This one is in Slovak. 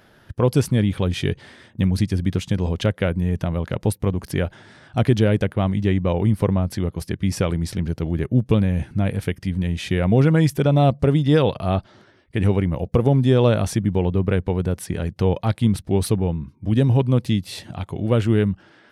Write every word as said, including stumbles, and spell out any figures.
procesne rýchlejšie, nemusíte zbytočne dlho čakať, nie je tam veľká postprodukcia a keďže aj tak vám ide iba o informáciu, ako ste písali, myslím, že to bude úplne najefektívnejšie a môžeme ísť teda na prvý diel a keď hovoríme o prvom diele, asi by bolo dobré povedať si aj to, akým spôsobom budem hodnotiť, ako uvažujem